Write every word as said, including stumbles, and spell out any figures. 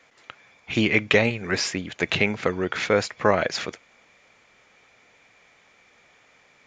He again received the King Farouk First Prize for the